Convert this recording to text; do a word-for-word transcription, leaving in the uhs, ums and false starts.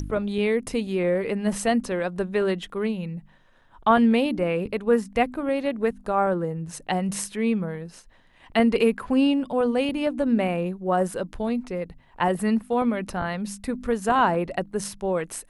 from year to year in the center of the village green. On May Day it was decorated with garlands and streamers, and a queen or lady of the May was appointed, as in former times, to preside at the sports